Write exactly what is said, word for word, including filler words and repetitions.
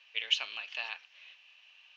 or something like that.